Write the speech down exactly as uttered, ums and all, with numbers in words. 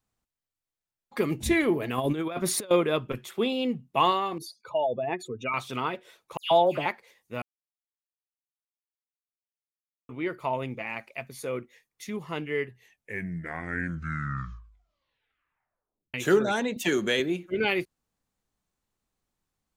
Welcome to an all-new episode of Between Bombs Callbacks, where Josh and I call back the we are calling back episode two hundred ninety. two ninety-two, baby. two ninety-two.